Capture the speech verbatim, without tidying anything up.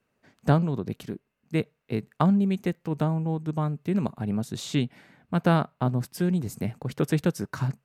ダウンロードできる。で、えアンリミテッドダウンロード版っていうのもありますし、またあの普通にですね、こう一つ一つ買っ